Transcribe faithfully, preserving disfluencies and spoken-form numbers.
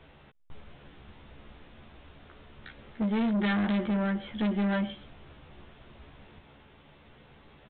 Здесь, да, родилась, родилась.